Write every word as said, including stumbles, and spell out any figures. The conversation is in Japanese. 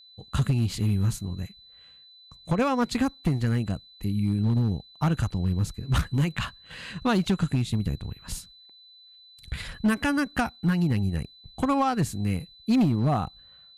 確認してみますので、これは間違ってんじゃないかっていうものもあるかと思いますけど、まあ、ないか。まあ、一応確認してみたいと思います。なかなかなぎなぎない。これはですね、意味は、